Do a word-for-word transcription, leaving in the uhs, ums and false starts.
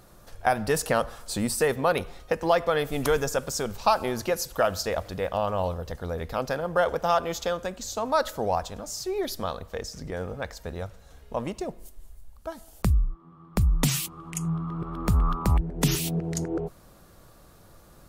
at a discount, so you save money. Hit the like button if you enjoyed this episode of Hot News. Get subscribed to stay up to date on all of our tech-related content. I'm Brett with the Hot News channel. Thank you so much for watching. I'll see your smiling faces again in the next video. Love you too. Bye.